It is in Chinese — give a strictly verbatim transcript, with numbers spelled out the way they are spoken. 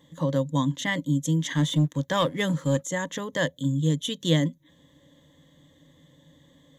口的网站已经查询不到任何加州的营业据点。